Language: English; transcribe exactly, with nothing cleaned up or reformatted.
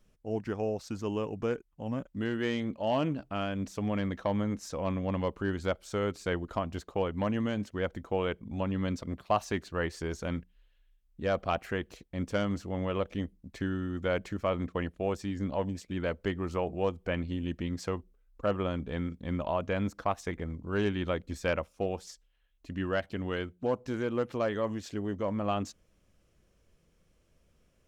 hold your horses a little bit on it. Moving on, and someone in the comments on one of our previous episodes say we can't just call it monuments, we have to call it monuments and classics races. And yeah, Patrick, in terms when we're looking to the two thousand twenty-four season, obviously their big result was Ben Healy being so prevalent in, in the Ardennes Classic and really, like you said, a force to be reckoned with. What does it look like? Obviously, we've got Milan